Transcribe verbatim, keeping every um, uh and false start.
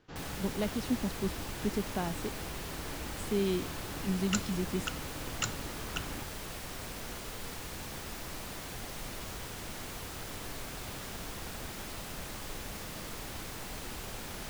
Donc la question qu'on se pose peut-être pas assez, c'est, je vous ai dit qu'ils étaient